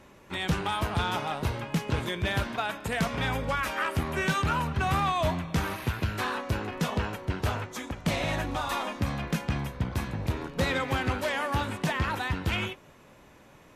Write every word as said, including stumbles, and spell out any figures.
In my heart, 'cause you never tell me why. I still don't know. I don't want you anymore, baby. When the world runs down, there ain't